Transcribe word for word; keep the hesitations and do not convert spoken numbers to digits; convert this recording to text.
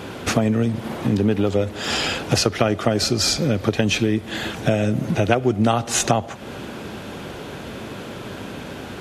refinery in the middle of a, a supply crisis, uh, potentially, uh, that that would not stop